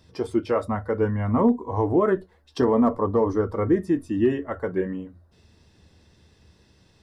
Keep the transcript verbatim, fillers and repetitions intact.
що сучасна Академія наук говорить, що вона продовжує традиції цієї академії.